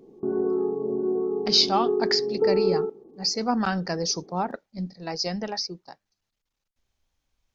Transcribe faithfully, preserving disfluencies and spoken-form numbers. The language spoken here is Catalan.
Això explicaria la seva manca de suport entre la gent de la ciutat.